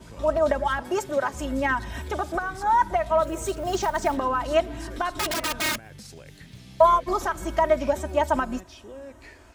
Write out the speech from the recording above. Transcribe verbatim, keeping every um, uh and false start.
Ini udah mau habis durasinya. Cepet banget deh kalau Bisik nih Shahnaz yang bawain. Tapi kalau lu saksikan dan juga setia sama Bisik.